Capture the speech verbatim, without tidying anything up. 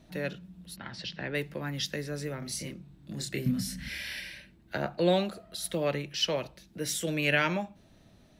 jer zna se šta je vejpovanje, šta izaziva, mislim, uzbiljimo se. Uh, long story short, da sumiramo,